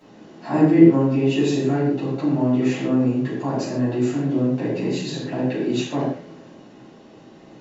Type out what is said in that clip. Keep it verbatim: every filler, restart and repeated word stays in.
Hybrid mortgages divide the total mortgage loan into parts and a different loan package is applied to each part.